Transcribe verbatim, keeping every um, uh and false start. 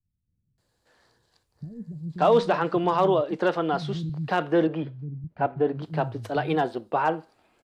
كاوس ده حنكم مهارو يترفنا سوس كاب درجي كاب درجي كاب تطلعينا زبال